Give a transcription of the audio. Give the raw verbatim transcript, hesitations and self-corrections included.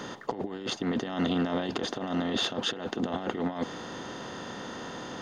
Kogu Eesti mediaanhinna väikest alanemist saab seletada Harjumaa